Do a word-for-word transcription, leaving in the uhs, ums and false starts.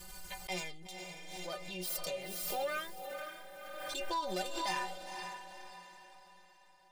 and what you stand for, people like that.